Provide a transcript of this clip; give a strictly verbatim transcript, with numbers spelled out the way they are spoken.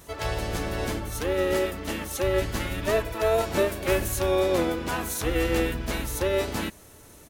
Senti, senti le trombe che suonano, senti, senti.